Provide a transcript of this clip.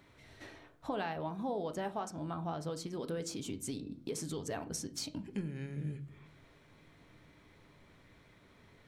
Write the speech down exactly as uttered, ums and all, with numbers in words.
后来往后我在画什么漫画的时候，其实我都会期许自己也是做这样的事情。嗯。